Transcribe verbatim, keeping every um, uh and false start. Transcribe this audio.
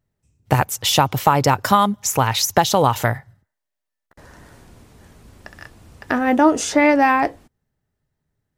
That's shopify.com slash special offer. I don't share that